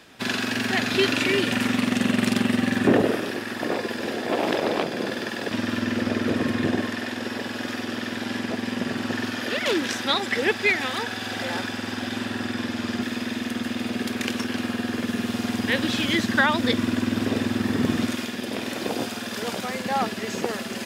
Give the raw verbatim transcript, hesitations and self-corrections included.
That cute tree. Mmm, smells good up here, huh? Yeah. Maybe she just crawled it. We'll find out this summer.